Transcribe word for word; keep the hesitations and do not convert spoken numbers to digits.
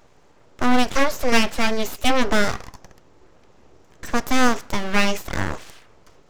But when it comes to nighttime, you're scared about cutting off the rice off.